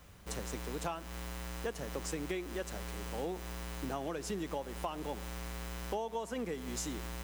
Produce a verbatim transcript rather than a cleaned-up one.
一齊食早餐，一齊讀聖經，一齊祈禱，然後我哋先至個別返工。個個星期如是。